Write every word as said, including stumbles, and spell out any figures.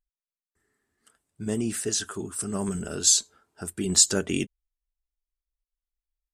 Many physical phenomena have been studied.